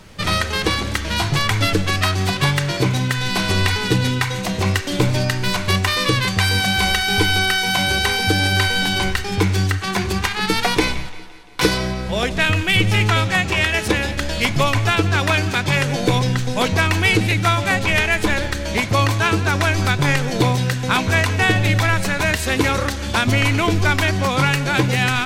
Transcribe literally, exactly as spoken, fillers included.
Hoy tan mi chico que quiere ser y con tanta huelma que jugó. Hoy tan mi chico que quiere ser y con tanta huelma que jugó. Aunque esté disfrace de señor, a mí nunca me podrá engañar.